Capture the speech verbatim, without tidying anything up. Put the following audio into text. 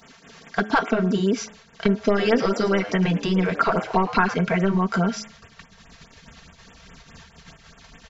Apart from these, employers also will have to maintain a record of all past and present workers.